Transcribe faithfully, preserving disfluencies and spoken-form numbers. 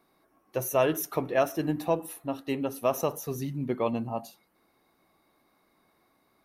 Das Salz kommt erst in den Topf, nachdem das Wasser zu sieden begonnen hat.